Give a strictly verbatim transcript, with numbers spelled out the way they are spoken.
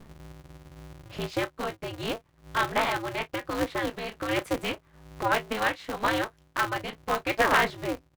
হিসেব করতে গিয়ে আমরা এমন একটা কৌশল বের করেছি যে কর দেওয়ার সময়ও আমাদের পকেটে আসবে।